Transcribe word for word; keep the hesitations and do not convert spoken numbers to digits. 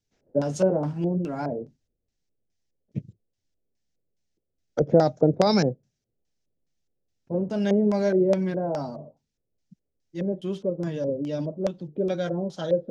राजा राममोहन राय। अच्छा, आप कंफर्म है? कौन तो नहीं, मगर ये मेरा ये मैं चूज करता हूँ यार, या मतलब तुक्के लगा रहा हूँ शायद।